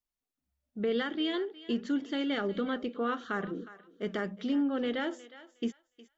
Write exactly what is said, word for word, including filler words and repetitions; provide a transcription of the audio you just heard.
Belarrian itzultzaile automatikoa jarri, eta klingoneraz izena esan.